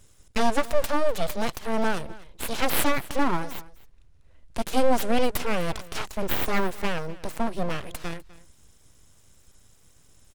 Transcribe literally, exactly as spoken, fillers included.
and little Hildred let her alone. She has sharp claws. The king was really tired of Catherine's sour frown before he married her.